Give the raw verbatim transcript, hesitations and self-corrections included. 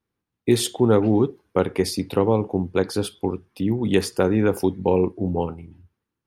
És conegut perquè s'hi troba el complex esportiu i estadi de futbol homònim.